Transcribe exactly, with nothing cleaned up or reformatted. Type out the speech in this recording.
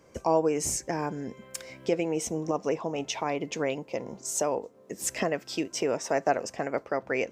always um, giving me some lovely homemade chai to drink, and so it's kind of cute too, so I thought it was kind of appropriate